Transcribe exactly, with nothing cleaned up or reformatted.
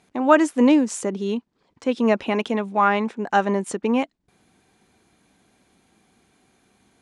"And what is the news?" said he, taking a pannikin of wine from the oven and sipping it.